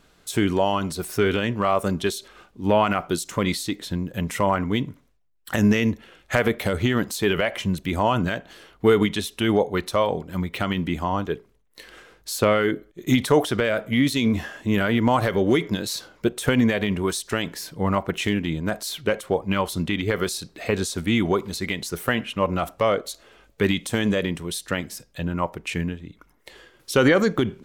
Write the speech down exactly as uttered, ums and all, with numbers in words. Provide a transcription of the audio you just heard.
two lines of thirteen rather than just line up as twenty-six and, and try and win. And then have a coherent set of actions behind that where we just do what we're told and we come in behind it. So he talks about using, you know, you might have a weakness, but turning that into a strength or an opportunity. And that's that's what Nelson did. He have a, had a severe weakness against the French, not enough boats, but he turned that into a strength and an opportunity. So the other good